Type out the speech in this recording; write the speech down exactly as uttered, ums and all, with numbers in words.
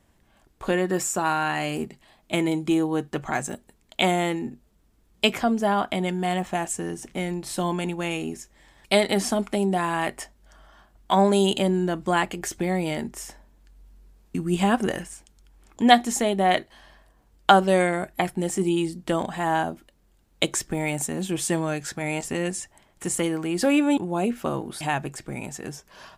put it aside, and then deal with the present. And it comes out and it manifests in so many ways. And it's something that only in the Black experience we have this. Not to say that other ethnicities don't have experiences or similar experiences, to say the least, or even white folks have experiences.